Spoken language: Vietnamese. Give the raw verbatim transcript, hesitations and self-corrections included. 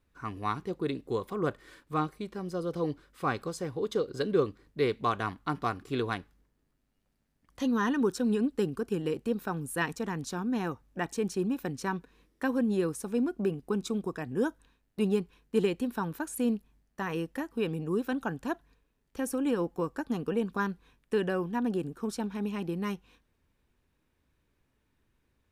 hàng hóa theo quy định của pháp luật và khi tham gia giao thông phải có xe hỗ trợ dẫn đường để bảo đảm an toàn khi lưu hành. Thanh Hóa là một trong những tỉnh có tỷ lệ tiêm phòng dại cho đàn chó mèo đạt trên chín mươi phần trăm, cao hơn nhiều so với mức bình quân chung của cả nước. Tuy nhiên, tỷ lệ tiêm phòng vaccine tại các huyện miền núi vẫn còn thấp. Theo số liệu của các ngành có liên quan, từ đầu năm hai nghìn không trăm hai mươi hai đến nay,